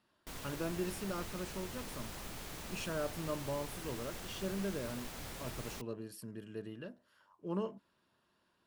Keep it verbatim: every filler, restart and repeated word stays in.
Hani ben birisiyle arkadaş olacaksam iş hayatından bağımsız olarak iş yerinde de yani arkadaş olabilirsin birileriyle. Onu